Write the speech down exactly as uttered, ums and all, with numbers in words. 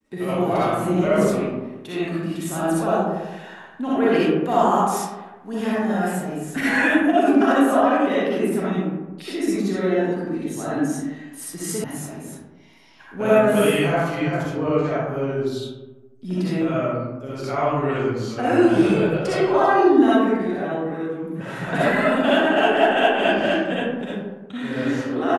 before in the industry doing computer science. Well, not really, but we had no essays. That's how I get kids coming choosing to do A-level computer science specific essays. Whereas, but you have to you have to work out those you do um, those algorithms. Oh, you do! I love a good algorithm.